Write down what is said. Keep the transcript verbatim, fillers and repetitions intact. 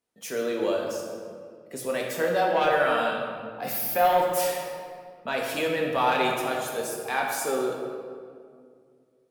It truly was. Because when I turned that water on, I felt my human body touch this absolute